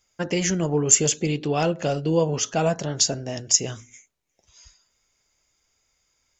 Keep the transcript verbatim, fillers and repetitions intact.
Mateix una evolució espiritual que el duu a buscar la transcendència.